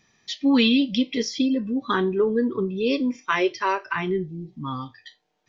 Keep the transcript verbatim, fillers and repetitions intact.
In Spui gibt es viele Buchhandlungen und jeden Freitag einen Buchmarkt.